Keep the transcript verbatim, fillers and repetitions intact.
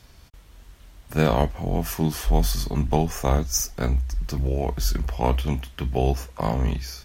There are powerful forces on both sides and the war is important to both armies.